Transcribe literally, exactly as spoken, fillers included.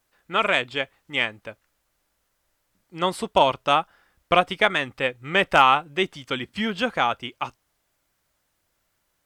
non regge niente. Non supporta praticamente metà dei titoli più giocati a